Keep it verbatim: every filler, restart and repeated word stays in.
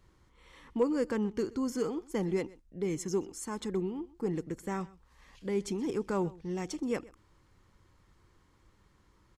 Mỗi người cần tự tu dưỡng, rèn luyện để sử dụng sao cho đúng quyền lực được giao. Đây chính là yêu cầu, là trách nhiệm